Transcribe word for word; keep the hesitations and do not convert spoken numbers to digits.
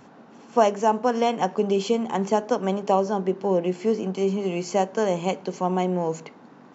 for example land acquisition unsettled many thousands of people who refused intentionally to resettle and had to farmland moved